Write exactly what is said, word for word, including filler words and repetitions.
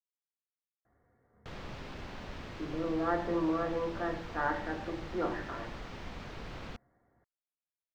Была ты маленькая Саша Тупёшка.